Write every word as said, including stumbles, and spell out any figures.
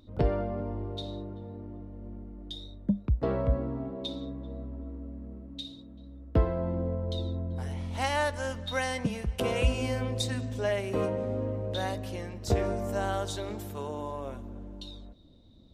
Brand new game to play back in two thousand four.